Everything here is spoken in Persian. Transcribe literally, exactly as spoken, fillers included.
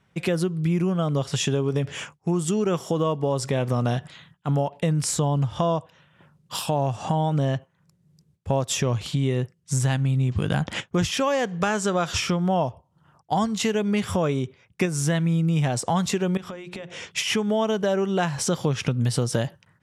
که از او بیرون انداخته شده بودیم حضور خدا بازگردانه. اما انسان ها خواهان پادشاهی زمینی بودن و شاید بعض وقت شما آنچه را میخوایی که زمینی هست، آنچه را میخوایی که شما را در اون لحظه خوشنود میسازه،